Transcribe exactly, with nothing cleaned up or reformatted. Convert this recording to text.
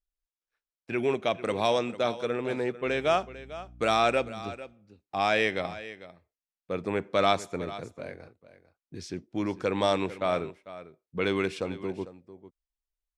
त्रिगुण का प्रभाव अंतःकरण में नहीं पड़ेगा, प्रारब्ध आएगा पर तुम्हें परास्त नहीं कर पाएगा। जैसे पूर्व कर्मानुसार बड़े बड़े संतों को